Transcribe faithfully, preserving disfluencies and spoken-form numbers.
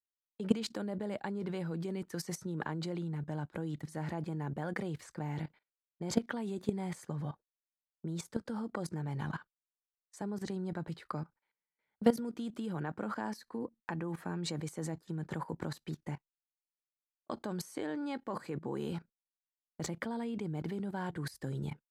I když to nebyly ani dvě hodiny, co se s ním Angelina byla projít v zahradě na Belgrave Square, neřekla jediné slovo. Místo toho poznamenala. Samozřejmě, babičko. Vezmu Títýho na procházku a doufám, že vy se zatím trochu prospíte. O tom silně pochybuji, řekla Lady Medvinová důstojně.